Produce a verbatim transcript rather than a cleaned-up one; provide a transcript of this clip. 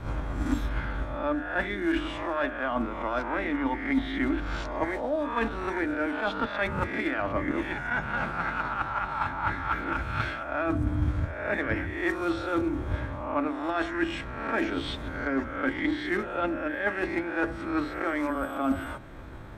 Um, as you used to slide down the driveway in your pink suit, and we all went to the window just to take the pee out of you. um, anyway, it was um, one of life's rich pleasures, uh, a pink suit and, and everything that was going on at that time.